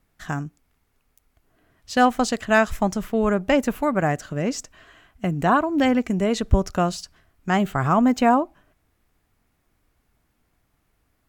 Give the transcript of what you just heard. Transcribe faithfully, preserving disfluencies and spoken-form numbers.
gaan. Zelf was ik graag van tevoren beter voorbereid geweest en daarom deel ik in deze podcast mijn verhaal met jou